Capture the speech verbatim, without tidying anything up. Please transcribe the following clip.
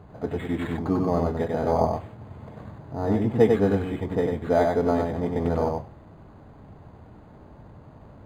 but if you can Google them and get that off. Uh, you can take this, you can take X-Acto knife, anything that'll